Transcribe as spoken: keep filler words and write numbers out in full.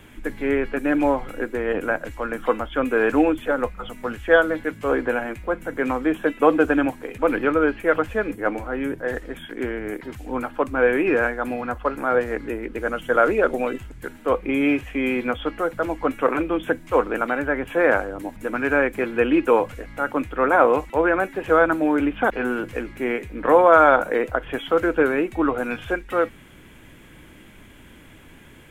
que tenemos de la, con la información de denuncias, los casos policiales, ¿cierto? Y de las encuestas que nos dicen dónde tenemos que ir. Bueno, yo lo decía recién, digamos, hay, eh, es eh, una forma de vida, digamos, una forma de, de, de ganarse la vida, como dice, ¿cierto? Y si nosotros estamos controlando un sector de la manera que sea, digamos, de manera de que el delito está controlado, obviamente se van a movilizar. El, el que roba eh, accesorios de vehículos en el centro de